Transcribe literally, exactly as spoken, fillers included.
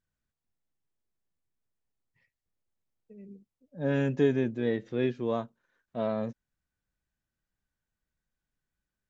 嗯，对对对，所以说。